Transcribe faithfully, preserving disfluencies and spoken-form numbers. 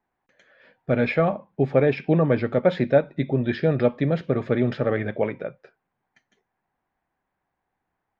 Per això, ofereix una major capacitat i condicions òptimes per oferir un servei de qualitat.